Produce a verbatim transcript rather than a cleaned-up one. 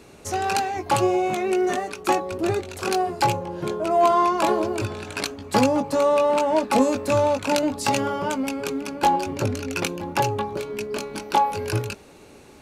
Ça qui n'était plus très loin, tout en, tout en contient mon